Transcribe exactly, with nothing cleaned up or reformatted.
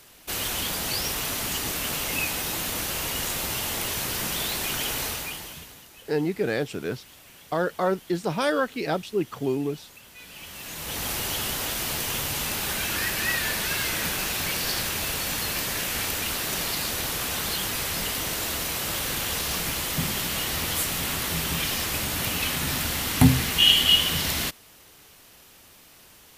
And you can answer this. Are, are, is the hierarchy absolutely clueless?